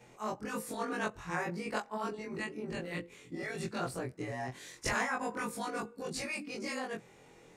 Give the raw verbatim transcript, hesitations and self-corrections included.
अपने फोन में ना फाइव जी का अनलिमिटेड इंटरनेट यूज कर सकते हैं। चाहे आप अपने फोन में कुछ भी कीजिएगा ना